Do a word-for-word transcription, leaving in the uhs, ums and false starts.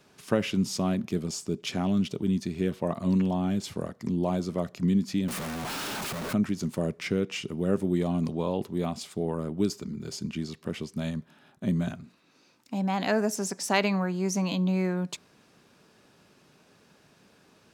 fresh insight, give us the challenge that we need to hear for our own lives, for our lives of our community and for our, for our countries and for our church, wherever we are in the world. We ask for uh, wisdom in this, in Jesus' precious name. Amen. Amen. Oh, this is exciting. We're using a new